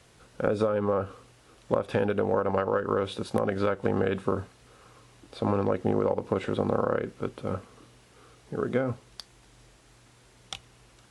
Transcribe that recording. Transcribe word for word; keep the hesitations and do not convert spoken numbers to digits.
as I'm uh, left-handed and wear it on my right wrist. It's not exactly made for someone like me with all the pushers on the right, but uh, here we go.